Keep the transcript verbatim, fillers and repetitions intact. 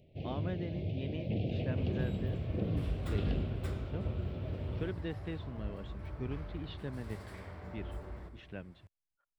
A M D'nin yeni işlemcilerde ama şöyle bir desteği sunmaya başlamış. Görüntü işlemeli bir işlemci.